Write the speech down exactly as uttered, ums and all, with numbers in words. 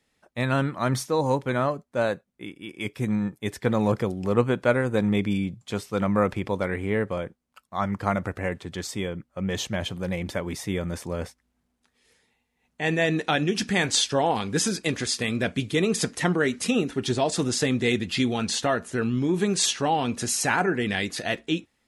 And I'm I'm still hoping out that it, it can it's going to look a little bit better than maybe just the number of people that are here, but I'm kind of prepared to just see a, a mishmash of the names that we see on this list. And then uh, New Japan Strong. This is interesting that beginning September eighteenth, which is also the same day that G one starts, they're moving Strong to Saturday nights at eight